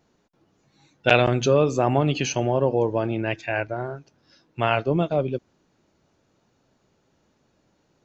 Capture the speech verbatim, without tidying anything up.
در آنجا زمانی که شما را قربانی نکردند، مردم قبیله